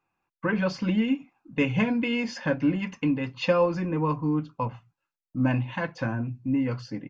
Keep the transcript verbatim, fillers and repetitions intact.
Previously, the Handys had lived in the Chelsea neighborhood of Manhattan, New York City.